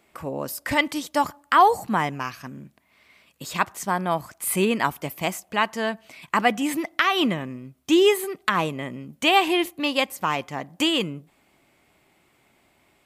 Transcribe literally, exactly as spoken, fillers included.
Kurs könnte ich doch auch mal machen. Ich habe zwar noch zehn auf der Festplatte, aber diesen einen, diesen einen, der hilft mir jetzt weiter, den,